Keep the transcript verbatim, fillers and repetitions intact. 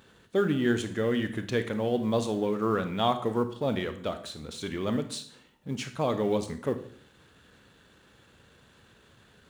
Thirty years ago, you could take an old muzzleloader and knock over plenty of ducks in the city limits, and Chicago wasn't cooked.